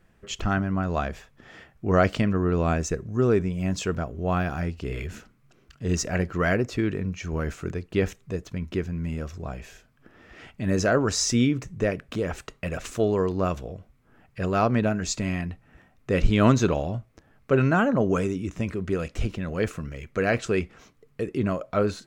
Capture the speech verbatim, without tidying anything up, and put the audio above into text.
time in my life where I came to realize that really the answer about why I gave is out of gratitude and joy for the gift that's been given me of life. And as I received that gift at a fuller level, it allowed me to understand that he owns it all, but not in a way that you think it would be like taken away from me. But actually, you know, I was